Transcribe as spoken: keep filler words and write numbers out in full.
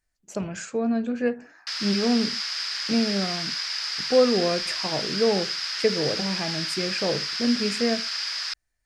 怎么说呢？就是你用那个菠萝炒肉，这个我倒还能接受。问题是